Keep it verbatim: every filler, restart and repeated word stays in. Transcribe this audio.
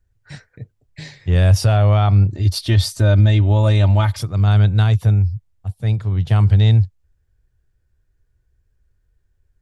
Yeah, so um, it's just uh, me, Wooly, and Wax at the moment. Nathan, I think, will be jumping in.